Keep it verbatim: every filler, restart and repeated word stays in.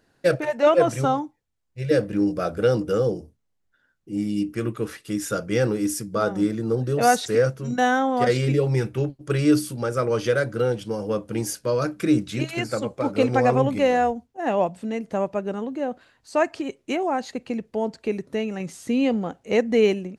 Perdeu a Ele abriu, noção. ele abriu um bar grandão e, pelo que eu fiquei sabendo, esse bar Ah, dele não deu eu acho que. certo, Não, eu que aí acho ele que. aumentou o preço, mas a loja era grande, numa rua principal. Acredito que ele estava Isso, porque ele pagando um pagava aluguel. aluguel. É óbvio, né? Ele estava pagando aluguel. Só que eu acho que aquele ponto que ele tem lá em cima é dele.